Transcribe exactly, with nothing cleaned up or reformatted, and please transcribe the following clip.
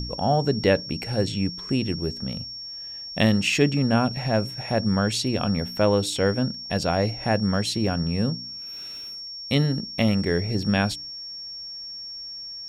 all the debt because you pleaded with me. And should you not have had mercy on your fellow servant, as I had mercy on you?" In anger his master